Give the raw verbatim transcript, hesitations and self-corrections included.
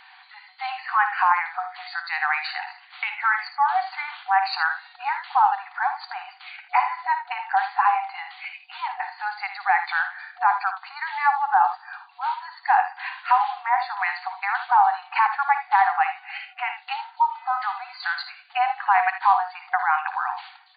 Thanks to Hire for Future Generations. In her exploratory lecture, Air Quality from Space, N S F NCAR scientist and Associate Director, Doctor Peter Nell-Lavelt, will discuss how measurements from air quality captured by satellites can inform further research and climate policies around the world.